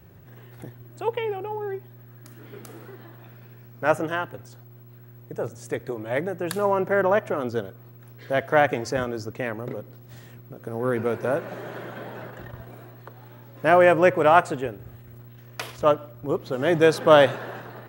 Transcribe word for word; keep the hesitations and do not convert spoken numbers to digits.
It's okay, though. Don't worry. Nothing happens. It doesn't stick to a magnet. There's no unpaired electrons in it. That cracking sound is the camera, but I'm not going to worry about that. Now we have liquid oxygen. So, I, whoops, I made this by